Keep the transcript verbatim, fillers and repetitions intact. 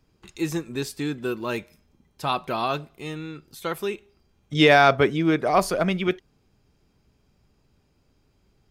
Isn't this dude the like top dog in Starfleet? Yeah, but you would also, I mean, you would